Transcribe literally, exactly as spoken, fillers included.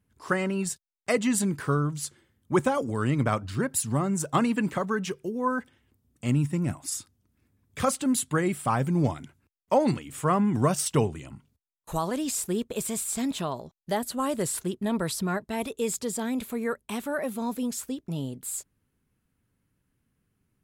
crannies, edges, and curves without worrying about drips, runs, uneven coverage, or anything else. Custom Spray five in one. Only from Rust-Oleum. Quality sleep is essential. That's why the Sleep Number Smart Bed is designed for your ever-evolving sleep needs.